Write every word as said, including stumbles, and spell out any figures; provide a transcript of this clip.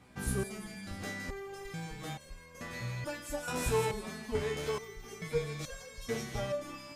Pensa solo a quello